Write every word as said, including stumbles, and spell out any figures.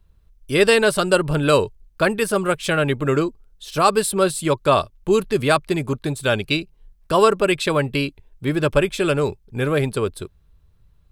ఏదైనా సందర్భంలో, కంటి సంరక్షణ నిపుణుడు స్ట్రాబిస్మస్ యొక్క పూర్తి వ్యాప్తిని గుర్తించడానికి కవర్ పరీక్ష వంటి వివిధ పరీక్షలను నిర్వహించవచ్చు.